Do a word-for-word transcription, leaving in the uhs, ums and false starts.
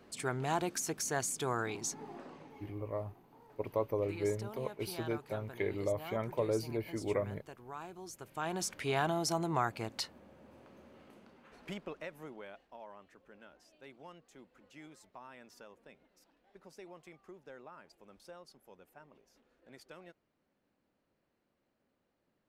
Dramatic success stories. Portata dal vento e sedette anch'ella a fianco all'esile figura mia. That rivals the finest pianos on the market. People everywhere are entrepreneurs. They want to produce, buy and sell things because they want to improve their lives for themselves and for their families. And Estonia